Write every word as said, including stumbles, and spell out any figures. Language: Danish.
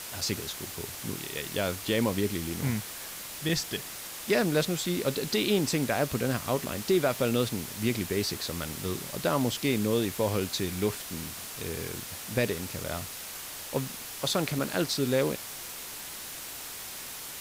Jeg har sikkerhedssko på. Nu, jeg, jeg jammer virkelig lige nu. Mm. Hvis det. Jamen lad os nu sige, og det, det er en ting, der er på den her outline. Det er i hvert fald noget sådan virkelig basic, som man ved. Og der er måske noget i forhold til luften, øh, hvad det end kan være. Og, og sådan kan man altid lave